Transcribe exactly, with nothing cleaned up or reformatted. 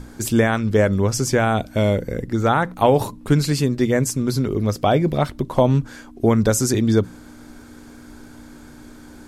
lernen werden. Du hast es ja äh, gesagt, auch künstliche Intelligenzen müssen irgendwas beigebracht bekommen und das ist eben dieser